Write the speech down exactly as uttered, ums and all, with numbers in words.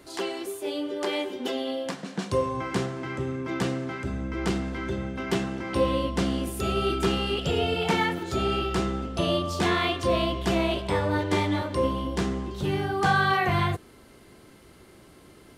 You sing with me. A, B, C, D, E, F, G, H, I, J, K, L, M, N, O, P, Q, R, S.